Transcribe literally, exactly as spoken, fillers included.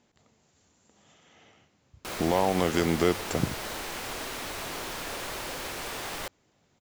клауна вендетта